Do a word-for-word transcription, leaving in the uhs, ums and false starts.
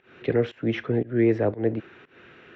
کنار سویچ کنید روی زبان دیگه.